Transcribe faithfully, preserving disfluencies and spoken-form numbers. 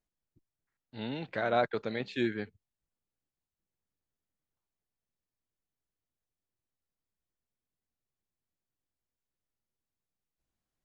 Hum, caraca, eu também tive.